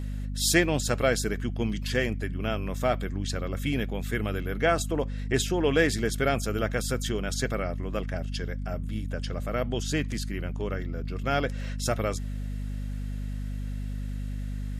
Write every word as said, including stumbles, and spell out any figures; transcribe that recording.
Se non saprà essere più convincente di un anno fa, per lui sarà la fine, conferma dell'ergastolo e solo l'esile speranza della Cassazione a separarlo dal carcere a vita. Ce la farà Bossetti, scrive ancora il giornale, saprà